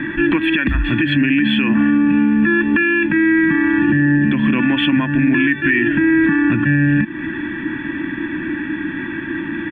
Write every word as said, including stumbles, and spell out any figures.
Κότσιανα, θα της μιλήσω. Το χρωμόσωμα που μου λείπει.